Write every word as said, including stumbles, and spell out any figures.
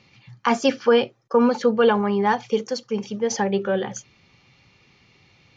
Así fue como supo la humanidad ciertos principios agrícolas.